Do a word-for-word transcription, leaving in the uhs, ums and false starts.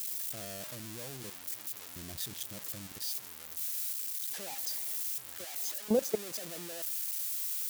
uh, enrolling people in the message, not enlisting them. Correct. Correct. Enlisting is sort of a more